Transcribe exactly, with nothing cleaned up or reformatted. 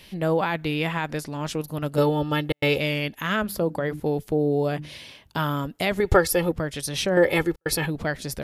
no idea how this launch was going to go on Monday. And I'm so grateful for um, every person who purchased a shirt, every person who purchased a